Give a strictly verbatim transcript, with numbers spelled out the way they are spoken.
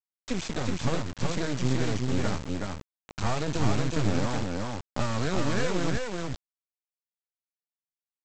시간, 다섯 시간이 준비되는 중이라 가을은 좀 많은 쪽이에요. 아, 왜요? 왜, 왜, 왜, 왜?